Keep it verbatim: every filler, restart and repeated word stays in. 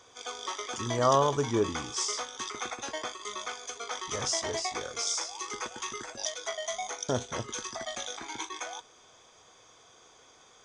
Give me all the goodies. Yes, yes, yes.